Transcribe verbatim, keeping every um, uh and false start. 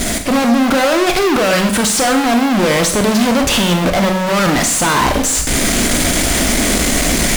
It had been growing and growing for so many years that it had attained an enormous size.